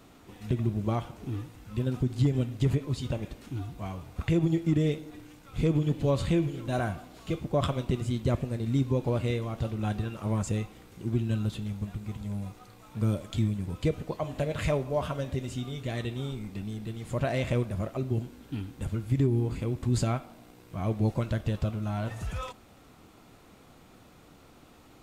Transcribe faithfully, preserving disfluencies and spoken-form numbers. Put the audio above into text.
déglu bu baax. dinañ ko jéem a jëfe aussi tamit. waaw xeebuñu idée xeebuñu poos xeebuñu dara képp koo xamante ni si jàpp nga ni lii boo ko waxee waa Taddoula dinañ avancé ubbil nañ la suñuy buntu ngir ñu nga kiiwuñu ko képp ku am tamit xew boo xamante ni si nii gars yi dañuy dañuy dañuy photo ay xew defar album. defal vidéo xew tout ça waaw boo contacté Taddoula